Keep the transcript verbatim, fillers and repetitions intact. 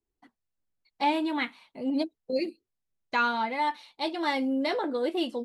Ê nhưng mà nhưng gửi trời đất ơi. Ê nhưng mà nếu mà gửi thì cũng